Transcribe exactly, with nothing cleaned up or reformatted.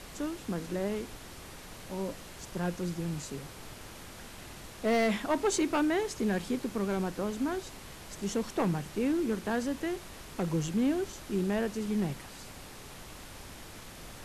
Ίσως μας λέει ο Στράτος Διονυσίου. Ε, όπως είπαμε στην αρχή του προγραμματός μας, στις οκτώ Μαρτίου γιορτάζεται παγκοσμίως η ημέρα της γυναίκας.